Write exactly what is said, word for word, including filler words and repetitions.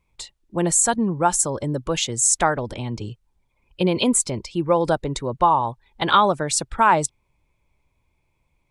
when a sudden rustle in the bushes startled Andy. In an instant, he rolled up into a ball, and Oliver, surprised,